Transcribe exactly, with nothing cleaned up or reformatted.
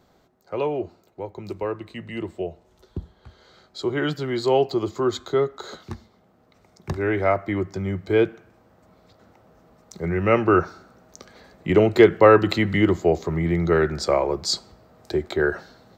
Hello, welcome to Barbecue Beautiful. So here's the result of the first cook. Very happy with the new pit. And remember, you don't get Barbecue Beautiful from eating garden salads. Take care.